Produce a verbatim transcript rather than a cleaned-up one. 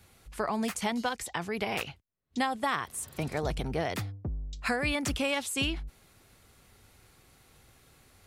for only ten bucks every day. Now that's finger-licking good. Hurry into K F C